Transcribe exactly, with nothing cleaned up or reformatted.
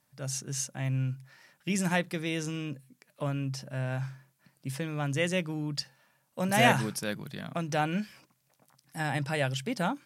Das ist ein Riesenhype gewesen und äh, die Filme waren sehr, sehr gut. Und naja, sehr gut, sehr gut, ja. Und dann, äh, ein paar Jahre später,